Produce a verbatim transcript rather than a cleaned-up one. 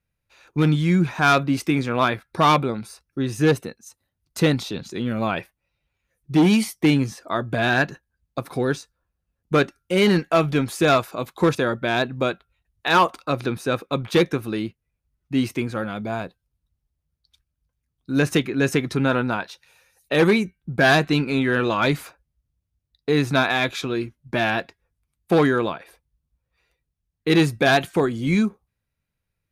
When you have these things in your life, problems, resistance, tensions in your life, these things are bad, of course, but in and of themselves, of course they are bad, but out of themselves, objectively, these things are not bad. Let's take it, let's take it to another notch. Every bad thing in your life is not actually bad for your life. It is bad for you